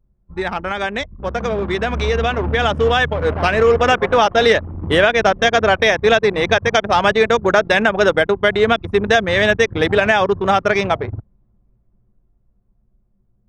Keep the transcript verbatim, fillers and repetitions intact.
දින හඳුනාගන්නේ පොතක වියදම කීයද බලන්න රුපියල් අසූවයි තනි රූල් පොත පිටුව හතළිය. ඒ වගේ තත්ත්වයක් අද රටේ ඇතිලා තියෙනවා. ඒකත් එක්ක අපි සමාජිකයන්ට ගොඩක් දැනන මොකද වැටුප් පැඩීම කිසිම දෙයක් මේ වෙනතෙක් ලැබිලා නැහැ අවුරුදු තුන හතරකින් අපි.